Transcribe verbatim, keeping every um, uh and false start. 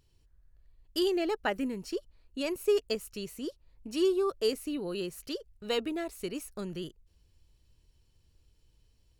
ఈ నెల పది నుంచి ఎన్సీఎస్టీసీ జెయూఏసీవోఎస్టీ వెబినార్ సిరీస్ ఉంది.